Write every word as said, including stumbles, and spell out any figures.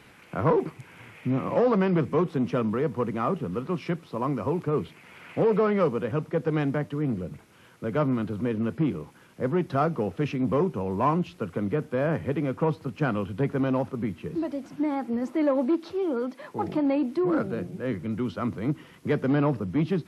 I hope. All the men with boats in Chumbury are putting out, and the little ships along the whole coast. All going over to help get the men back to England. The government has made an appeal. Every tug or fishing boat or launch that can get there heading across the channel to take the men off the beaches. But it's madness. They'll all be killed. What oh. can they do? Well, they, they can do something. Get the men off the beaches